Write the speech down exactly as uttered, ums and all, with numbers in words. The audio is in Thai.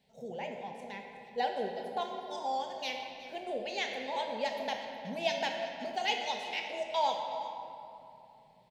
ขู่ไล่หนูออกใช่ไหมแล้วหนูก็ต้องง้อมันไงคือหนูไม่อยากจะง้อหนูอยากจะแบบเวียงแบบมึงจะไล่หนูออกใช่ไหมกูออก